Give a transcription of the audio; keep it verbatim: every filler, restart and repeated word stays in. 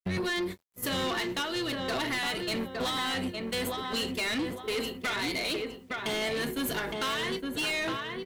everyone. So I thought we would go ahead and vlog in this weekend. Today's Friday, and this is our five-year